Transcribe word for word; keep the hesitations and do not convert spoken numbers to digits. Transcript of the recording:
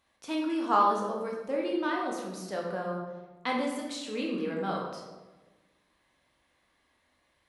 Tangley Hall is over thirty miles from Stokoe and is extremely remote.